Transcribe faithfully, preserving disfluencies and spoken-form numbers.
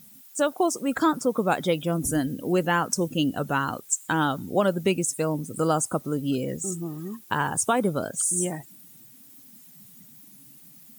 So, of course, we can't talk about Jake Johnson without talking about um, one of the biggest films of the last couple of years, mm-hmm. uh, Spider-Verse. Yes.